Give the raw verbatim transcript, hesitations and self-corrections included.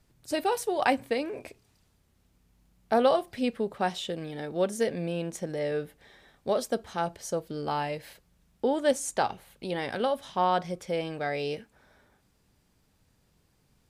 So first of all, I think a lot of people question, you know, what does it mean to live? What's the purpose of life? All this stuff, you know, a lot of hard-hitting, very